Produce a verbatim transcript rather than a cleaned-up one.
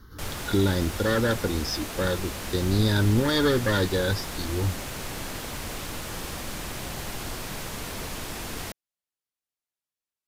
La entrada principal tenía nueve vallas y un